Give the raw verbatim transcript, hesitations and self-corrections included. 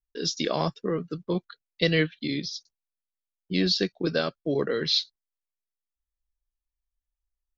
is the author of the book Interviews: Music Without Borders.